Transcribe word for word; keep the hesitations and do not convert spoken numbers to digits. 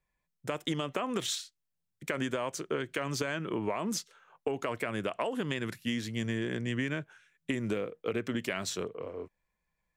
dat iemand anders kandidaat uh, kan zijn, want ook al kan hij de algemene verkiezingen niet winnen, in de Republikeinse uh,